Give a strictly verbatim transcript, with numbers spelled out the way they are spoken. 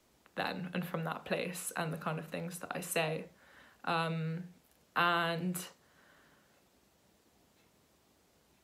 then and from that place and the kind of things that I say. Um, and